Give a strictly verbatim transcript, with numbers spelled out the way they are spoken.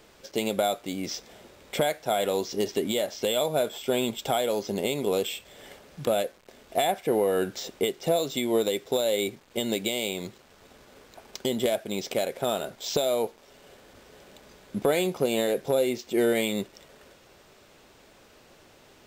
thing about these track titles is that yes, they all have strange titles in English, but afterwards it tells you where they play in the game in Japanese katakana. So Brain Cleaner, it plays during